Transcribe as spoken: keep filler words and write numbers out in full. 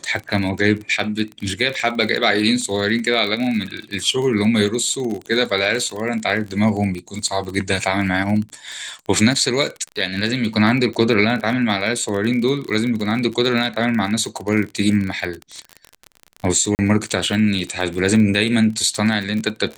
اتحكم، هو جايب حبة، مش جايب حبة، جايب عيلين صغيرين كده علمهم ال- الشغل اللي هم يرصوا وكده. فالعيال الصغيرة انت عارف دماغهم بيكون صعب جدا اتعامل معاهم. وفي نفس الوقت يعني لازم يكون عندي القدرة ان انا اتعامل مع العيال الصغيرين دول، ولازم يكون عندي القدرة ان انا اتعامل مع الناس الكبار اللي بتيجي من المحل او السوبر ماركت عشان يتحاسبوا. لازم دايما تصطنع اللي انت انت